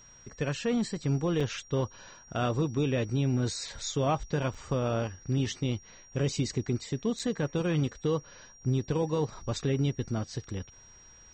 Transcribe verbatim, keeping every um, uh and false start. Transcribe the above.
Викторошеница, тем более, что а, вы были одним из соавторов а, нынешней Российской Конституции, которую никто не трогал последние пятнадцать лет.